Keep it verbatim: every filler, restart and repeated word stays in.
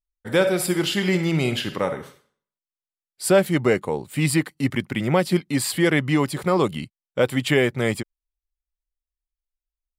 когда-то совершили не меньший прорыв. Сафи Бекол, физик и предприниматель из сферы биотехнологий, отвечает на эти